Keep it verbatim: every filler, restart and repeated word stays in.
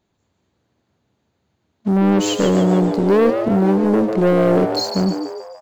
маша и медведь не влюбляются